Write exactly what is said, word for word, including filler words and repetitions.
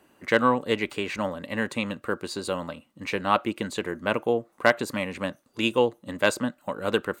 general educational and entertainment purposes only, and should not be considered medical, practice management, legal, investment, or other professional